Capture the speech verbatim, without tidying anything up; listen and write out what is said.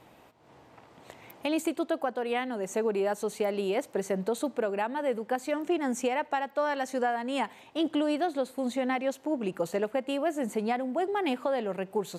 El Instituto Ecuatoriano de Seguridad Social, I E S, presentó su programa de educación financiera para toda la ciudadanía, incluidos los funcionarios públicos. El objetivo es enseñar un buen manejo de los recursos